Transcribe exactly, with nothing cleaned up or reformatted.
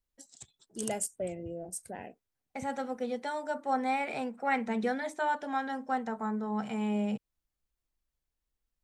y las pérdidas, claro. Exacto, porque yo tengo que poner en cuenta, yo no estaba tomando en cuenta cuando eh,